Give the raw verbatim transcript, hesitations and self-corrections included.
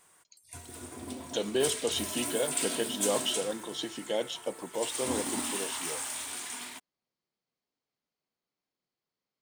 També especifica que aquests llocs seran classificats a proposta de la corporació.